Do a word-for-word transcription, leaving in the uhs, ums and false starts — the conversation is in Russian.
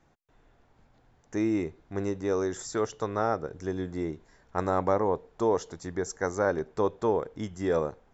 ты мне делаешь все что надо для людей а наоборот то что тебе сказали то то и дело